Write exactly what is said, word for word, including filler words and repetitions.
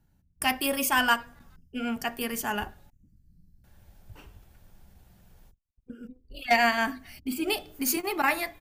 Katirisalak. Mm, Katirisala. Mm, Iya, di sini di sini banyak